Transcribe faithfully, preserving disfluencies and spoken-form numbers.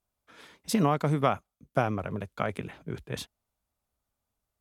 Ja siinä on aika hyvä päämäärä meille kaikille yhteensä.